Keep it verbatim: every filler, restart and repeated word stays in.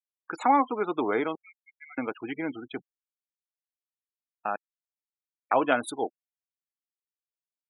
그 상황 속에서도 왜 이런 하는가 조직위는 도대체 아, 나오지 않을 수가 없고